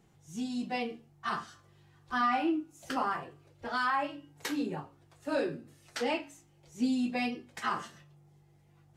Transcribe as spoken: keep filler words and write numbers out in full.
sieben, acht. eins, zwei, drei, vier, fünf, sechs, sieben, acht.